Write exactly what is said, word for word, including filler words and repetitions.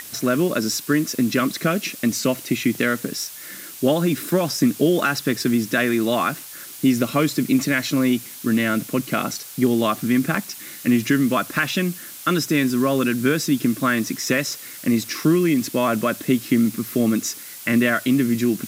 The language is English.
level as a sprints and jumps coach and soft tissue therapist. While he froths in all aspects of his daily life, he's the host of internationally renowned podcast, Your Life of Impact, and is driven by passion, understands the role that adversity can play in success, and is truly inspired by peak human performance and our individual potential.